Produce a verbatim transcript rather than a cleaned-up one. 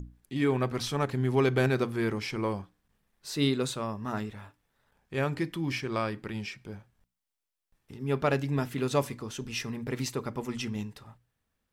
Io una persona che mi vuole bene davvero ce l'ho. Sì, lo so, Mayra. E anche tu ce l'hai, principe. Il mio paradigma filosofico subisce un imprevisto capovolgimento.